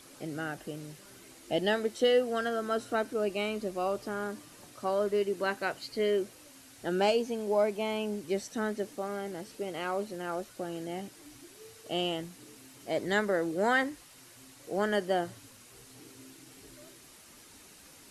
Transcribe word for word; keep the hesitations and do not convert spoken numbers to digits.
in my opinion. At number two, one of the most popular games of all time, Call of Duty Black Ops two. Amazing war game, just tons of fun. I spent hours and hours playing that. And at number one, one of the